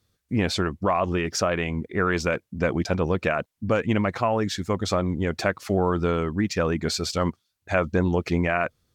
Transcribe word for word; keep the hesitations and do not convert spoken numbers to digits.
you know, sort of broadly exciting areas that that we tend to look at. But, you know, my colleagues who focus on, you know, tech for the retail ecosystem have been looking at